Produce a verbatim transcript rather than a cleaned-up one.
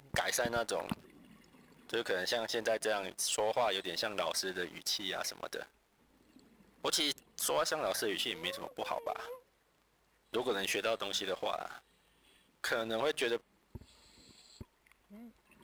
改善那种，就是可能像现在这样说话有点像老师的语气啊什么的。我其实说话像老师的语气也没什么不好吧，如果能学到东西的话，可能会觉得